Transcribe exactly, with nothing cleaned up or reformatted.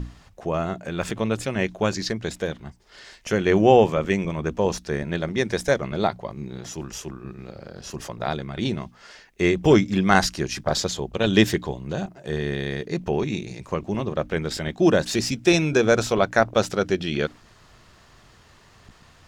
Qua la fecondazione è quasi sempre esterna, cioè le uova vengono deposte nell'ambiente esterno, nell'acqua, sul, sul, sul fondale marino, e poi il maschio ci passa sopra, le feconda eh, e poi qualcuno dovrà prendersene cura. Se si tende verso la K strategia,